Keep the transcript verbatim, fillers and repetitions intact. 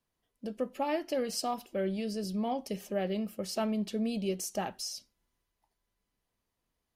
The proprietary software uses multi-threading for some intermediate steps.